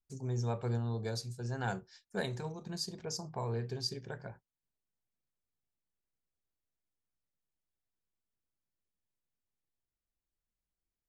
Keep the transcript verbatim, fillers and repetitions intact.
cinco meses lá pagando aluguel sem fazer nada. Falei, ah, então eu vou transferir para São Paulo. Aí eu transferi para cá.